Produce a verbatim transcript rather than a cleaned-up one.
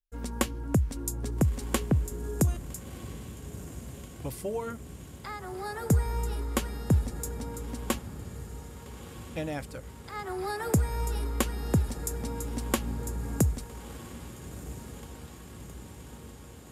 Before I don't wanna wait. And after I don't wanna wait.